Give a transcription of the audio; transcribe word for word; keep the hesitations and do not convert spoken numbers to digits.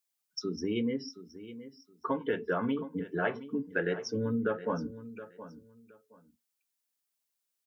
zu sehen ist, kommt der Dummy mit leichten Verletzungen davon.